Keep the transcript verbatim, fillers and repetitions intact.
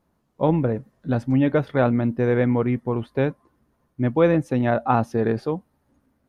Hombre, ¿las muñecas realmente deben morir por usted? ¿ me puede enseñar a hacer eso?